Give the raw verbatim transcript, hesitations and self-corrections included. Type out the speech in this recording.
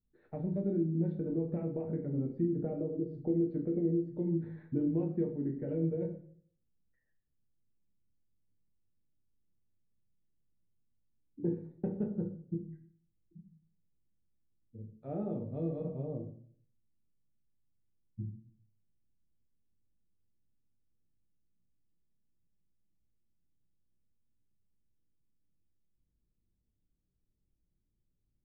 عشان خاطر المشهد اللي هو بتاع البحر، كانوا لابسين بتاع اللي هو نص كم تيشيرتاتهم ونص كم للمصيف وللكلام ده. اه اه اه اه.